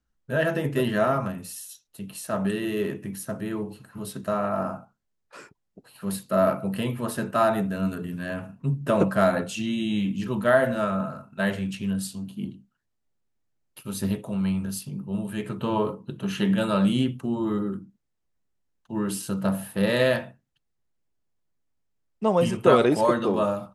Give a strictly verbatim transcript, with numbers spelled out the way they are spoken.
Eu já tentei já, mas tem que saber, tem que saber o que que você tá, o que que você tá, com quem que você tá lidando ali, né? Então, cara, de, de lugar na, na Argentina, assim, que, que você recomenda, assim, vamos ver que eu tô, eu tô chegando ali por, por Santa Fé, Não, mas indo então, pra era isso que eu tô. Córdoba.